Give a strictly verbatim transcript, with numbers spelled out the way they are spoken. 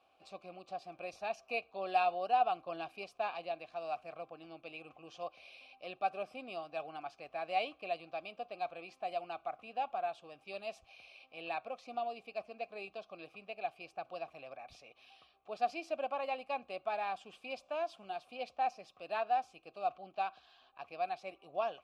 hecho que muchas empresas que colaboraban con la fiesta hayan dejado de hacerlo, poniendo en peligro incluso el patrocinio de alguna mascleta. De ahí que el Ayuntamiento tenga prevista ya una partida para subvenciones en la próxima modificación de créditos con el fin de que la fiesta pueda celebrarse. Pues así se prepara ya Alicante para sus fiestas, unas fiestas esperadas y que todo apunta a que van a ser igual